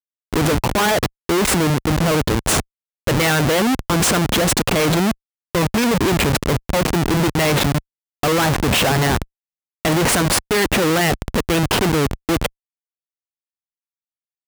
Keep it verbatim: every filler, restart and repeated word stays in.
was of quiet, listening intelligence, but now and then, on some just occasion, the vivid interest of pulsing indignation, a light would shine out, as if some spiritual lamp had been kindled which